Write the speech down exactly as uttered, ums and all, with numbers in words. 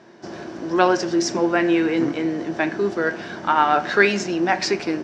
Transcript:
relatively small venue in, in, in Vancouver, uh, crazy Mexican